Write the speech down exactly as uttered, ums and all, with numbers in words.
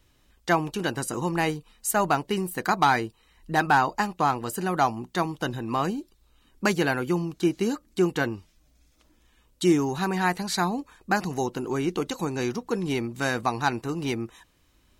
Trong chương trình thời sự hôm nay, sau bản tin sẽ có bài đảm bảo an toàn vệ sinh lao động trong tình hình mới. Bây giờ là nội dung chi tiết chương trình. Chiều hai mươi hai tháng sáu, Ban Thường vụ Tỉnh ủy tổ chức hội nghị rút kinh nghiệm về vận hành thử nghiệm